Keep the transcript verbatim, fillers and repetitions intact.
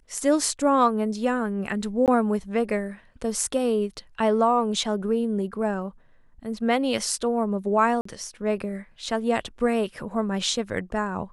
Still strong and young and warm with vigour, though scathed, I long shall greenly grow, and many a storm of wildest rigour shall yet break o'er my shivered bough.